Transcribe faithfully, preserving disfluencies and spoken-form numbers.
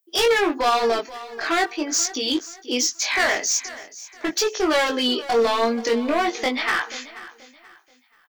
inner wall of Karpinski is terraced, particularly along the northern half.